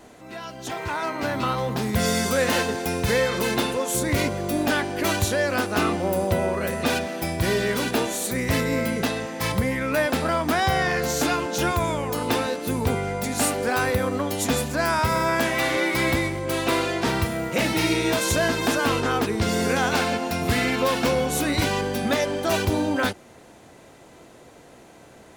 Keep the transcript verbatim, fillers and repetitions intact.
Viaggio alle Maldive, bevuto sì, una crociera d'amore, bevuto sì, mille promesse al giorno e tu ci stai o non ci stai, ed io senza una lira vivo così, metto una